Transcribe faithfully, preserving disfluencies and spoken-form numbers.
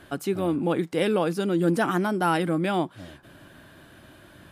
지금 네. 뭐 일 대 일로 해서는 연장 안 한다 이러면 네.